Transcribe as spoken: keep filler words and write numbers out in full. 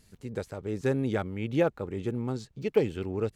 دستاویزن یا میڈیا کوریجن منٛز یہِ تۄہہِ ضروٗرت۔